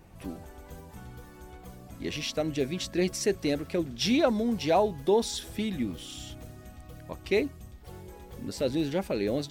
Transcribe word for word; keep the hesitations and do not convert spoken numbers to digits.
E a gente está no dia vinte e três de setembro, que é o Dia Mundial dos Filhos. Ok? Nos Estados Unidos, eu já falei, onze